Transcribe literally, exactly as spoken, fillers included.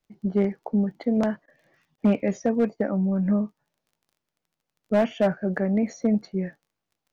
Njye ku mutima nti ese burya umuntu bashakaga ni cyntia